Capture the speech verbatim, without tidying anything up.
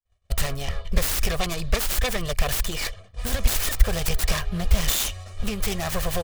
Bez skierowania i bez wskazań lekarskich. Zrobisz wszystko dla dziecka. My też. Więcej na w w w